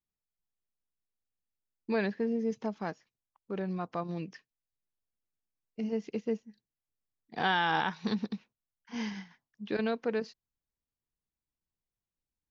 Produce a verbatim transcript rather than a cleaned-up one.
Bueno, es que ese sí está fácil, por el mapa mundo. Ese es, ese es. Ah, yo no, pero es-